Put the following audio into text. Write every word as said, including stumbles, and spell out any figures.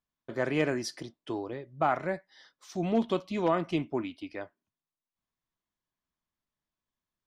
Dopo la carriera di scrittore, Barre fu molto attivo anche in politica.